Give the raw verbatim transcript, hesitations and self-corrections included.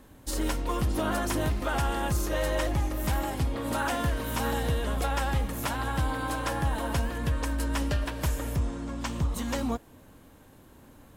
Si pour toi c'est passé, vai, vai, vai, vai. Dis-le-moi.